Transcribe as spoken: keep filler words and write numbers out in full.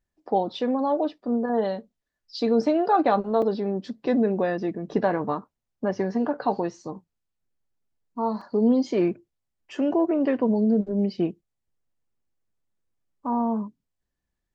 더 질문하고 싶은데 지금 생각이 안 나서 지금 죽겠는 거야, 지금. 기다려봐. 나 지금 생각하고 있어. 아, 음식. 중국인들도 먹는 음식. 아,